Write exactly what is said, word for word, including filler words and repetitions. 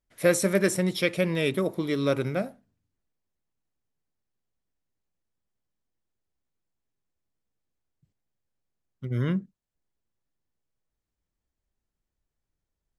Felsefede seni çeken neydi okul yıllarında? Hı hı.